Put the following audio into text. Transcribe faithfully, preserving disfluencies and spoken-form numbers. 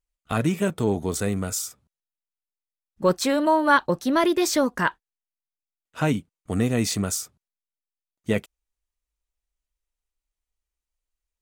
ありがとうございます。ご注文はお決まりでしょうか？はい、お願いします。焼き